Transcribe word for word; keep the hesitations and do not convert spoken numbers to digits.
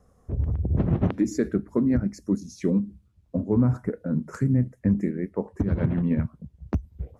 Dès cette première exposition, on remarque un très net intérêt porté à la lumière.